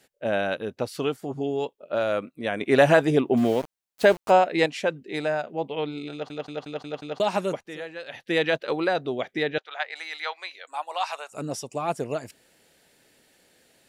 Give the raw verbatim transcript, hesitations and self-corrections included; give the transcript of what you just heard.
آه، تصرفه آه، يعني إلى هذه الأمور سيبقى ينشد إلى وضعه ملاحظة واحتياجات أولاده واحتياجاته العائلية اليومية، مع ملاحظة أن استطلاعات الرأي